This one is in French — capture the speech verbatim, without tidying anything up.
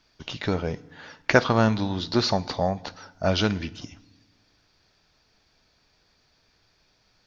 Quiqueray, quatre-vingt-douze deux cent trente à Gennevilliers